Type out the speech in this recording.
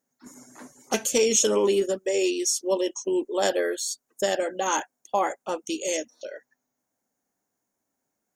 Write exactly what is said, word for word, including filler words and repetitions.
Occasionally, the maze will include letters that are not part of the answer.